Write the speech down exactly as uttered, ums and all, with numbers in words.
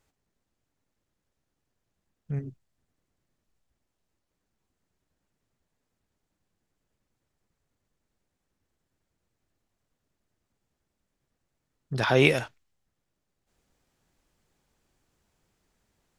مم. دي حقيقة.